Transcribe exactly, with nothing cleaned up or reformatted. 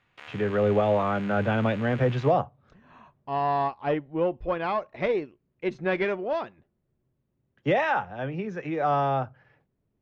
she did really well on uh, Dynamite and Rampage as well. Uh, I will point out, hey, it's negative one. Yeah, I mean, he's he. Uh,